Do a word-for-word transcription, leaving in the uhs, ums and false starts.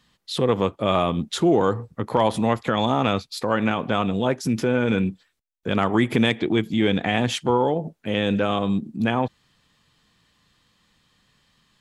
sort of a um, tour across North Carolina, starting out down in Lexington, and then I reconnected with you in Asheboro, and um, now